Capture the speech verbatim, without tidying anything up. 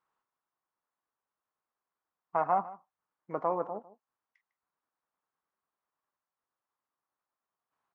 हाँ हाँ, बताओ बताओ।